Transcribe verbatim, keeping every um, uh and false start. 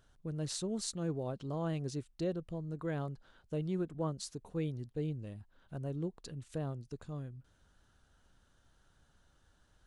When they saw Snow White lying as if dead upon the ground, they knew at once the queen had been there, and they looked and found the comb.